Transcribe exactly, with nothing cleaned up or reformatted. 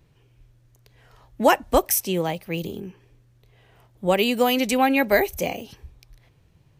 What books do you like reading? What are you going to do on your birthday?